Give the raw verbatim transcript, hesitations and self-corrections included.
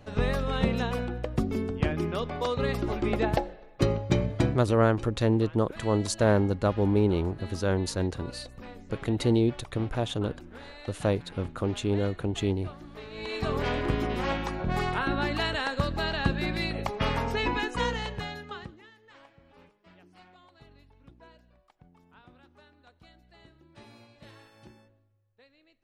Mazarin pretended not to understand the double meaning of his own sentence, but continued to compassionate the fate of Concino Concini.